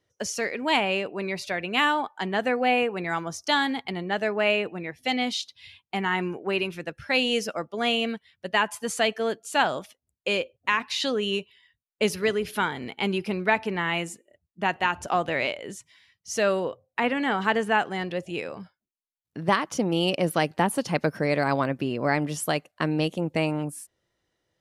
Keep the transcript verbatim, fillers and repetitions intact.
a certain way when you're starting out, another way when you're almost done, and another way when you're finished. And I'm waiting for the praise or blame, but that's the cycle itself. It actually is really fun, and you can recognize that that's all there is. So I don't know. How does that land with you? That to me is like, that's the type of creator I want to be, where I'm just like, I'm making things